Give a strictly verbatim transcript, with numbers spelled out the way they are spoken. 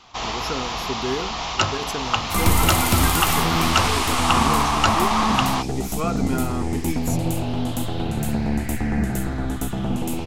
הראש החודר, ובעצם החלק שנפרד מהמאיץ.